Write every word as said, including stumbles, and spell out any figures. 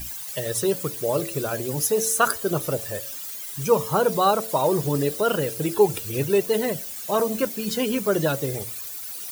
ऐसे फुटबॉल खिलाड़ियों से सख्त नफरत है जो हर बार फाउल होने पर रेफरी को घेर लेते हैं और उनके पीछे ही पड़ जाते हैं।